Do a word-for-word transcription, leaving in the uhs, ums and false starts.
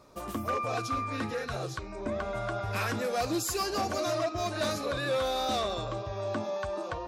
anyị walụsi onye ọbụla n'obi aṅụrị ya